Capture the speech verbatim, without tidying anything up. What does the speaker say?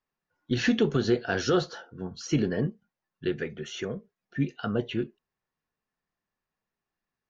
Il fut opposé à Jost von Silenen, l'évêque de Sion, puis à Matthieu.